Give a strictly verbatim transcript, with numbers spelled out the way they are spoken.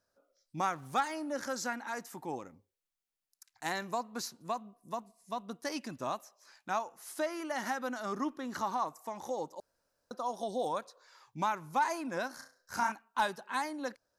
maar weinigen zijn uitverkoren. En wat, wat, wat, wat betekent dat? Nou, velen hebben een roeping gehad van God, of het al gehoord, maar weinig gaan uiteindelijk